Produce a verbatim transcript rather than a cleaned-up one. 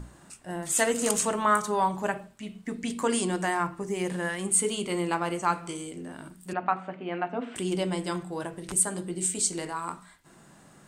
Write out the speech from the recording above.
Eh, se avete un formato ancora pi- più piccolino da poter inserire nella varietà del- della pasta che gli andate a offrire, meglio ancora, perché essendo più difficile da